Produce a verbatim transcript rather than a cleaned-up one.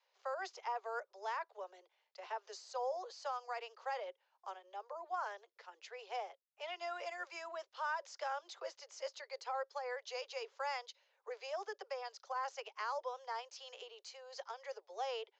First ever black woman to have the sole songwriting credit on a number one country hit. In a new interview with Pod Scum, Twisted Sister guitar player J J French revealed that the band's classic album, nineteen eighty-two's Under the Blade,